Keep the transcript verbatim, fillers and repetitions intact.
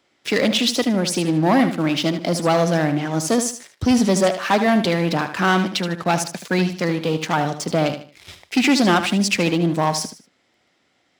If you're interested in receiving more information as well as our analysis, please visit high ground dairy dot com to request a free thirty-day trial today. Futures and options trading involves